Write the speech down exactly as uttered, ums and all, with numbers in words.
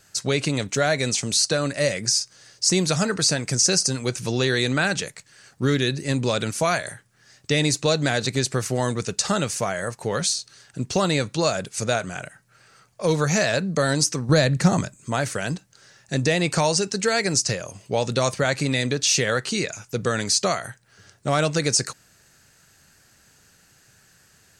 waking of dragons from stone eggs seems one hundred percent consistent with Valyrian magic, rooted in blood and fire. Dany's blood magic is performed with a ton of fire, of course, and plenty of blood, for that matter. Overhead burns the Red Comet, my friend, and Dany calls it the Dragon's Tail, while the Dothraki named it Sher Akia, the Burning Star. Now, I don't think it's a